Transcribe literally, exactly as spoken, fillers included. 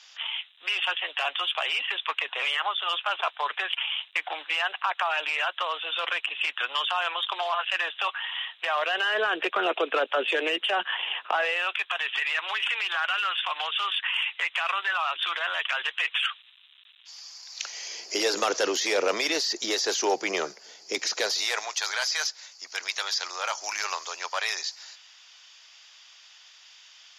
visas en tantos países, porque teníamos unos pasaportes que cumplían a cabalidad todos esos requisitos. No sabemos cómo va a ser esto de ahora en adelante con la contratación hecha a dedo, que parecería muy similar a los famosos eh, carros de la basura del alcalde Petro. Ella es Marta Lucía Ramírez y esa es su opinión. Ex canciller, muchas gracias y permítame saludar a Julio Londoño Paredes.